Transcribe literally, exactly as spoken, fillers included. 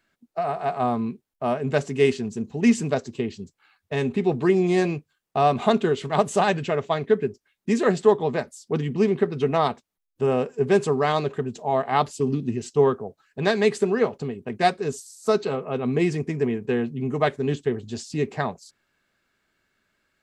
uh, um, uh, investigations and police investigations and people bringing in um, hunters from outside to try to find cryptids. These are historical events. Whether you believe in cryptids or not, the events around the cryptids are absolutely historical. And that makes them real to me. Like that is such a, an amazing thing to me that there, you can go back to the newspapers and just see accounts